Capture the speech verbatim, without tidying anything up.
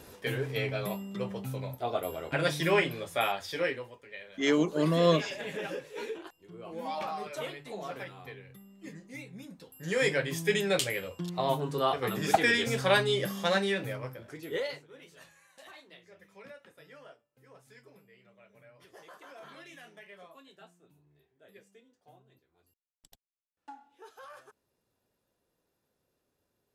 ってる映画のロボットの。わかるわかる。あれのヒロインのさ、白いロボットみたいな。いや、おの。うわ、結構入ってる。え、ミント。匂いがリステリンなんだけど。ああ、本当だ。リステリン鼻に鼻に入れるのやばくない？え、無理じゃん。入んない。だってこれだってさ、要は要は吸い込むんでいいのかなこれを。無理なんだけど。ここに出すもんね。だからリステリンと変わんないじゃんマジ。